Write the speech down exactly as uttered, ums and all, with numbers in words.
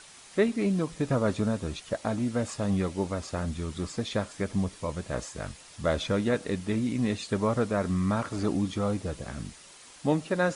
وی به این نکته توجه نداشت که علی و سانیاگو و سن جوزو سه شخصیت متفاوت هستند و شاید عده‌ای این اشتباه را در مغز او جای داده‌اند. ممکن است